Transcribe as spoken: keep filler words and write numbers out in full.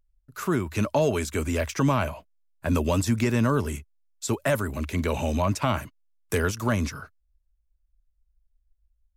crew can always go the extra mile, and the ones who get in early so everyone can go home on time. There's Grainger,